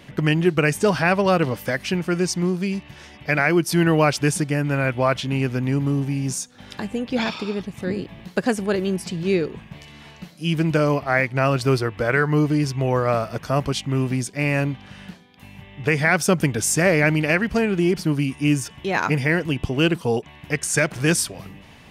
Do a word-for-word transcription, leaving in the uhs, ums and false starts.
recommended, but I still have a lot of affection for this movie, and I would sooner watch this again than I'd watch any of the new movies. I think you have to give it a three because of what it means to you. Even though I acknowledge those are better movies, more uh, accomplished movies, and they have something to say. I mean, every Planet of the Apes movie is yeah. inherently political, except this one.